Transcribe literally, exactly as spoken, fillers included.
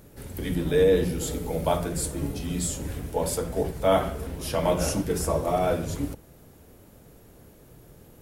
privilégios, que combata desperdício, que possa cortar os chamados super salários.